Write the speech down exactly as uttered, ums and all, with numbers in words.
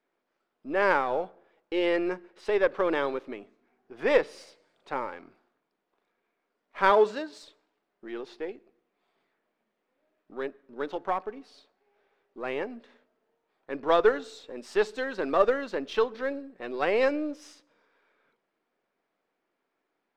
Now, in, say that pronoun with me, this time. Houses, real estate, rent, rental properties, land, and brothers and sisters and mothers and children and lands